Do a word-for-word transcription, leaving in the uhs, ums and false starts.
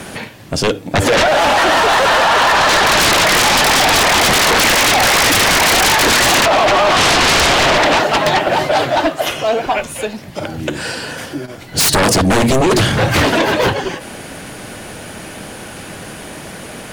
That's it. That's it. Started making it.